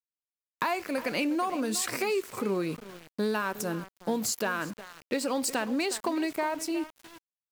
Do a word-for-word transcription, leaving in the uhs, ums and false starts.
eigenlijk een enorme scheefgroei laten ontstaan. Dus er ontstaat miscommunicatie.